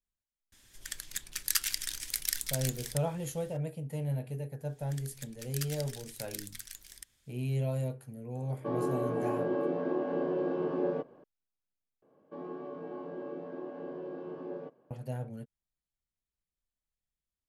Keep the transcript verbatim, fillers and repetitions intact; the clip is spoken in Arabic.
طيب اقترح لي شوية أماكن تاني. أنا كده كتبت عندي اسكندرية وبورسعيد. إيه رأيك نروح مثلا دهب؟ نروح دهب ون-